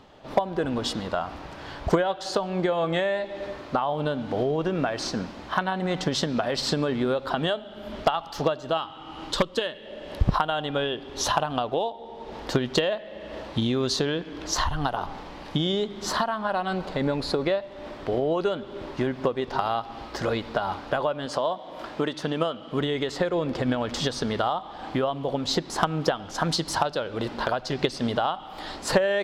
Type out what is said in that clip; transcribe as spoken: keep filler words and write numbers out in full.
포함되는 것입니다. 구약 성경에 나오는 모든 말씀, 하나님이 주신 말씀을 요약하면 딱 두 가지다. 첫째, 하나님을 사랑하고, 둘째, 이웃을 사랑하라. 이 사랑하라는 계명 속에 모든 율법이 다 들어있다라고 하면서 우리 주님은 우리에게 새로운 계명을 주셨습니다. 요한복음 십삼 장 삼십사 절 우리 다 같이 읽겠습니다. 새